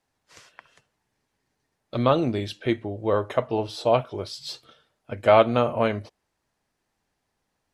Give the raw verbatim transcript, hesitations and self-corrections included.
Among these people were a couple of cyclists, a gardener I employed